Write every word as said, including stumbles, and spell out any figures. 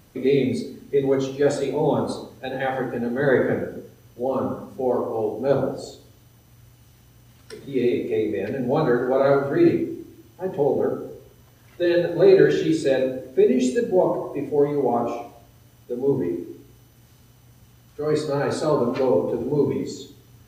Games in which Jesse Owens, an African American, won four gold medals. The P A came in and wondered what I was reading. I told her. Then later she said, "Finish the book before you watch the movie." Joyce and I seldom go to the movies.